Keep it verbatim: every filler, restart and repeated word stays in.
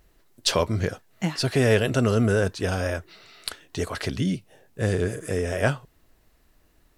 toppen her. Ja. Så kan jeg erindre noget med, at jeg er, det jeg godt kan lide, øh, at jeg er